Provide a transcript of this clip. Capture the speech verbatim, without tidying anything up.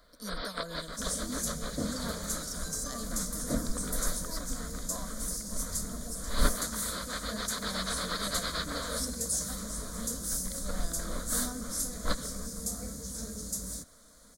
inte har en